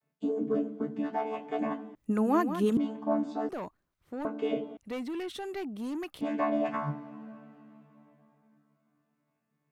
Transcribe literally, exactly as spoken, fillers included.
ᱱᱚᱣᱟ gaming console ᱫᱚ four ᱠᱮ resolution ᱨᱮ ᱜᱮᱢ ᱮ ᱠᱷᱮᱞ ᱫᱟᱲᱮᱭᱟᱜᱼᱟ ᱾